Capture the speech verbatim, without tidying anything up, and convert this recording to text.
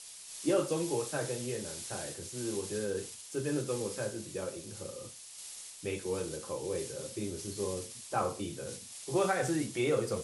也有中国菜跟越南菜，可是我觉得这边的中国菜是比较迎合美国人的口味的，并不是说道地的。不过它也是别有一种